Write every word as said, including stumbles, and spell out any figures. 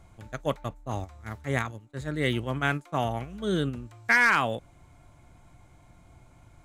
ผมจะกดตอบสองครับขยะผมจะเฉลี่ยอยู่ประมาณ สองหมื่นเก้าพัน